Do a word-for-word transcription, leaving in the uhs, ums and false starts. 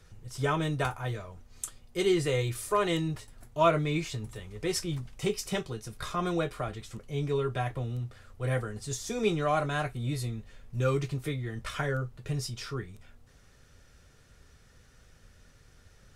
It's Yamen dot i o. It is a front-end automation thing. It basically takes templates of common web projects from Angular, Backbone, whatever, and it's assuming you're automatically using Node to configure your entire dependency tree.